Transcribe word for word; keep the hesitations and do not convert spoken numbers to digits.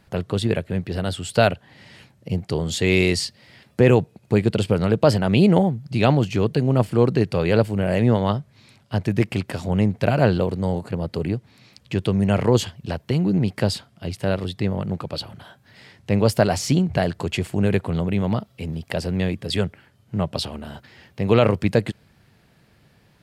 tal cosa y verá que me empiezan a asustar. Entonces, pero puede que a otras personas no le pasen. A mí no. Digamos, yo tengo una flor de todavía la funeraria de mi mamá. Antes de que el cajón entrara al horno crematorio, yo tomé una rosa. La tengo en mi casa. Ahí está la rosita de mi mamá. Nunca ha pasado nada. Tengo hasta la cinta del coche fúnebre con el nombre de mi mamá en mi casa, en mi habitación. No ha pasado nada. Tengo la ropita que...